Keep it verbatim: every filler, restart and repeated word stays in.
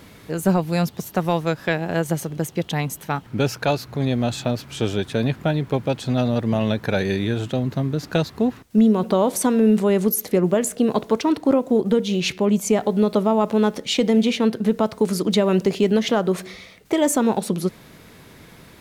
zachowując podstawowych zasad bezpieczeństwa. Bez kasku nie ma szans przeżycia. Niech pani popatrzy na normalne kraje. Jeżdżą tam bez kasków? Mimo to w samym województwie lubelskim od początku roku do dziś policja odnotowała ponad siedemdziesiąt wypadków z udziałem tych jednośladów. Tyle samo osób